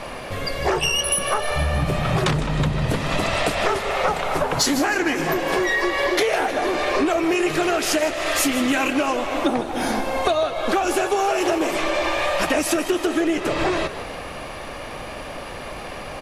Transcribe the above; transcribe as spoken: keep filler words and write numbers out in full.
Si fermi! Chi è? Non mi riconosce, signor No? Cosa vuole da me? Adesso è tutto finito!